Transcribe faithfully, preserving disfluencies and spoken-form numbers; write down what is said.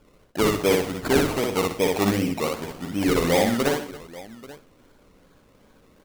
Questa esigenza portò comunque a costituire l'ombre